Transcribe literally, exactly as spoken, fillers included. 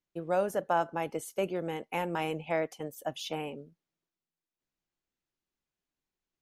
rose above my disfigurement and my inheritance of shame.